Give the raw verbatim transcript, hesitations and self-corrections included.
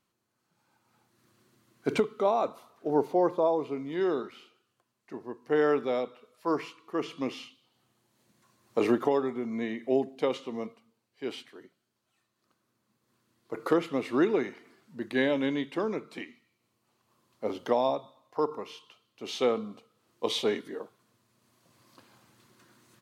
It took God over four thousand years to prepare that first Christmas as recorded in the Old Testament history. But Christmas really began in eternity as God purposed to send a Savior.